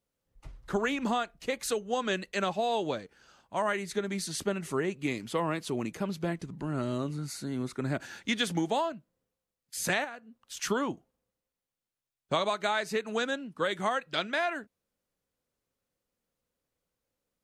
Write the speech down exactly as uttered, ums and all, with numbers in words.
Kareem Hunt kicks a woman in a hallway. All right, he's going to be suspended for eight games. All right, so when he comes back to the Browns, let's see what's going to happen. You just move on. Sad. It's true. Talk about guys hitting women. Greg Hart. Doesn't matter.